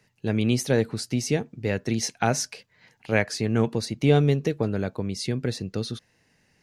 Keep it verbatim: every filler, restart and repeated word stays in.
La ministra de Justicia, Beatriz Ask, reaccionó positivamente cuando la comisión presentó sus